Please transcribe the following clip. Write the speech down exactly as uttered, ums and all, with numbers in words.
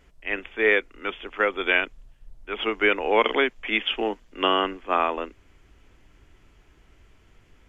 and said, Mister President, this would be an orderly, peaceful, nonviolent